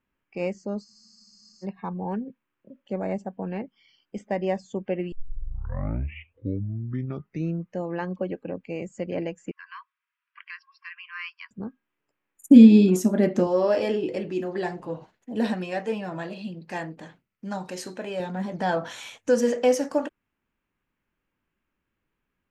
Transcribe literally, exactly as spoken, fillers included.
quesos, el jamón que vayas a poner, estaría súper bien. Un vino tinto, blanco, yo creo que sería el éxito, porque les gusta el vino a ellas, ¿no? Sí, sobre todo el, el vino blanco. Las amigas de mi mamá les encanta. No, qué súper idea me has dado. Entonces, eso es con